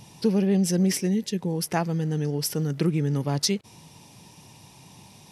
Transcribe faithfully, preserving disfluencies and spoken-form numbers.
Ту вървим замислени, че го оставаме на милостта на други минувачи,